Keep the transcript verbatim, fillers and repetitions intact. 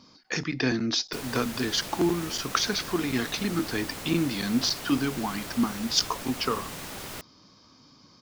Evidence that the school successfully acclimated Indians to the white man's culture.